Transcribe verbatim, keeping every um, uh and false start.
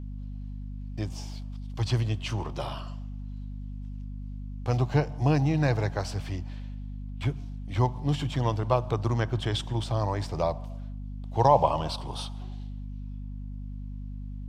Îți, după ce vine ciurda. Pentru că, mă, nici n-ai vrea ca să fii. Eu, eu nu știu cine l-a întrebat pe drume cât ți-a exclus anul ăsta, dar cu roba am exclus.